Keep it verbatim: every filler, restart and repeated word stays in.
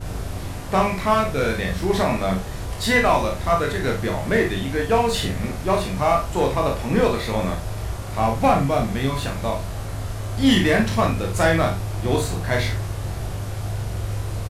当他的脸书上呢接到了他的这个表妹的一个邀请，邀请他做他的朋友的时候呢，他万万没有想到，一连串的灾难由此开始。